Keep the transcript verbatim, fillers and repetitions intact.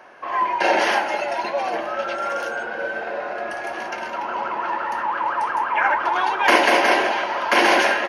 Gotta come on.